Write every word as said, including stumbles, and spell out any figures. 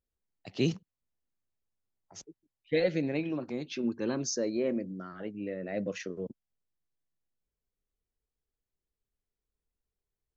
اكيد. أصل شايف ان رجله ما كانتش متلامسه جامد مع رجل لعيب برشلونه.